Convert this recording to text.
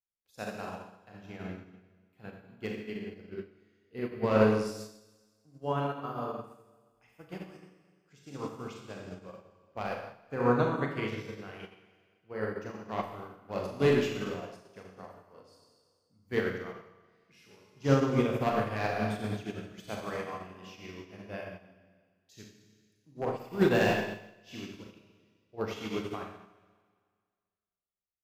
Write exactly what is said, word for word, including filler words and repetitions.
set about and you know kind of get it, get it at the boot. It was one of, I forget what Christina refers to that in the book, but there were a number of occasions at night where Joan Crawford was, later she realized that Joan Crawford was very drunk. Sure. Joan, you know, thought her head, I was going to perseverate on an issue, and then to work through that, she would clean, or she would find